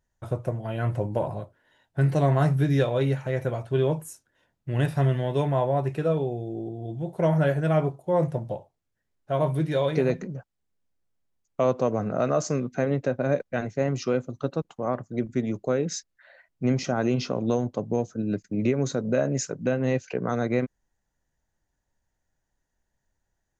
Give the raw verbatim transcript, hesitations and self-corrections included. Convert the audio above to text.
خطة معينة نطبقها. فانت لو معاك فيديو او اي حاجة تبعتولي واتس، ونفهم الموضوع مع بعض كده، وبكرة واحنا رايحين نلعب الكورة نطبقه. تعرف فيديو او اي كده حاجة؟ كده. اه طبعا انا اصلا فاهمني انت فا... يعني فاهم شويه في الخطط واعرف اجيب فيديو كويس نمشي عليه ان شاء الله ونطبقه في ال- في الجيم، وصدقني صدقني هيفرق معانا جامد.